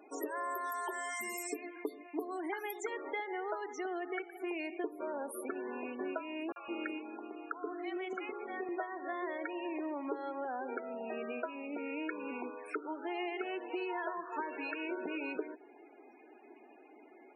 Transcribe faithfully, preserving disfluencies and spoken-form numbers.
مهم جدا وجودك في تفاصيلي، مهم جدا مغاني ومواويلي، وغيرك يا حبيبي